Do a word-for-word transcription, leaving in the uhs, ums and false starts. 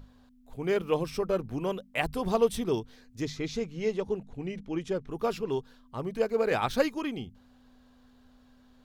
খুনের রহস্যটার বুনন এত ভালো ছিল যে শেষে গিয়ে যখন খুনির পরিচয় প্রকাশ হল, আমি তো একেবারে আশাই করিনি!